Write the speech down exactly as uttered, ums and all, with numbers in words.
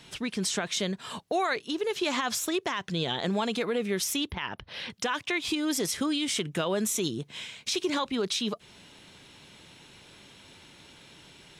reconstruction, or even if you have sleep apnea and want to get rid of your C PAP, Doctor Hughes is who you should go and see. She can help you achieve